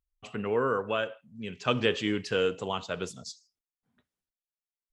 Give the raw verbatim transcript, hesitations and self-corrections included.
entrepreneur, or what, you know, tugged at you to, to launch that business?